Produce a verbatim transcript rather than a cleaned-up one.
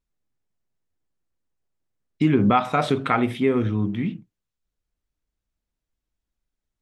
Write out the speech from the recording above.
Si le Barça se qualifiait aujourd'hui,